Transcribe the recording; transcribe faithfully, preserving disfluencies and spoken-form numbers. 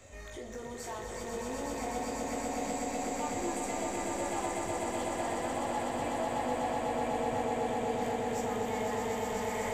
जो दोनों साथ में